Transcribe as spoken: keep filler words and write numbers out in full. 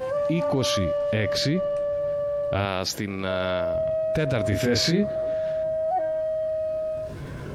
είκοσι έξι. Α, στην α, τέταρτη θέση